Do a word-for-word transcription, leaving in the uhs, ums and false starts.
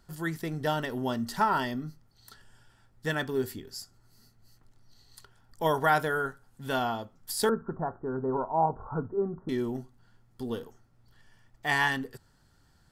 everything done at one time, then I blew a fuse. Or rather, the surge protector they were all plugged into blew. And